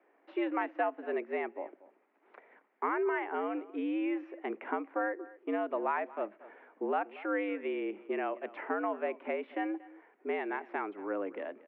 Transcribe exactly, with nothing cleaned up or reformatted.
Let's use myself as an example. On my own ease and comfort, you know, the life of luxury, the, you know, eternal vacation, man, that sounds really good.